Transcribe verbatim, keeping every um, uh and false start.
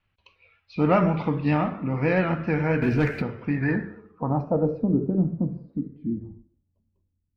Cela montre bien le réel intérêt des acteurs privés pour l'installation de telles infrastructures.